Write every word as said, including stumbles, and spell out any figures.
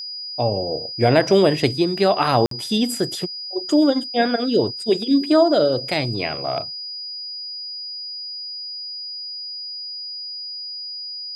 哦，原来中文是音标啊！我第一次听说中文居然能有做音标的概念了。